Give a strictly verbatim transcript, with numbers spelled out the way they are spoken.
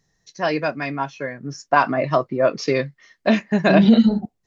to tell you about my mushrooms. That might help you out too.